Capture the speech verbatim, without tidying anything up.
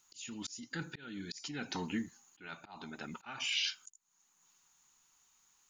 Question aussi impérieuse qu'inattendue de la part de Madame H.